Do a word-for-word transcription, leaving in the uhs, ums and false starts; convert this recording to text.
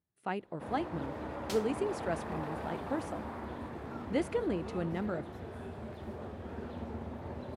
fight or flight mode, releasing stress hormones like cortisol. This can lead to a number of